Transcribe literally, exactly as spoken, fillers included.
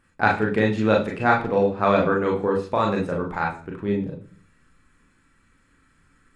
After Genji left the capital, however, no correspondence ever passed between them.